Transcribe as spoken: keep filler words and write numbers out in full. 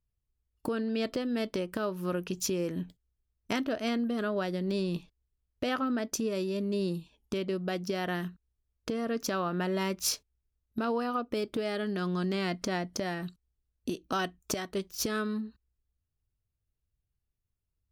kun mitte medde ka obuto ki cel ento en bene owaco ni peko ma tye iye ni tedo bajara tero cawa malac ma weko pe twero nongone ata ata i ot cato cam.